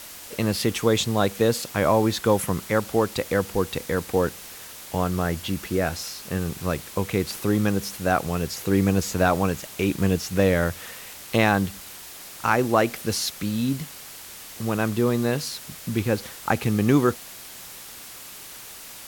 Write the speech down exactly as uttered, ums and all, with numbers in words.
in a situation like this, I always go from airport to airport to airport on my G P S. And like, okay, it's three minutes to that one. It's three minutes to that one. It's eight minutes there. And I like the speed when I'm doing this because I can maneuver